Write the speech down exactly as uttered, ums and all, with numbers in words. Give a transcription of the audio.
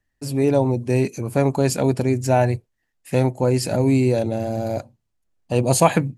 حاسس بايه لو متضايق، ابقى فاهم كويس قوي طريقة زعلي، فاهم كويس قوي انا. هيبقى صاحب